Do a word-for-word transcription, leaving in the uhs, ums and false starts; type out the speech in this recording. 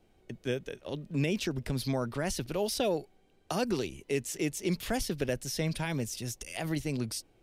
the, the nature becomes more aggressive, but also ugly. It's it's impressive, but at the same time, it's just everything looks